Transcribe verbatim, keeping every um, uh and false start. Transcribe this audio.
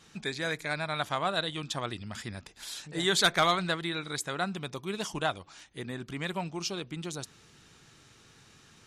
Antes ya de que ganaran la fabada, era yo un chavalín, imagínate. Ya. Ellos acababan de abrir el restaurante, me tocó ir de jurado en el primer concurso de pinchos de